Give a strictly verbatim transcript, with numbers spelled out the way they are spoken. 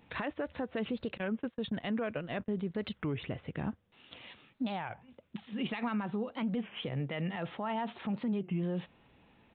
heißt das tatsächlich, die Grenze zwischen Android und Apple, die wird durchlässiger? Naja, ich sage mal so ein bisschen, denn äh, vorerst funktioniert dieses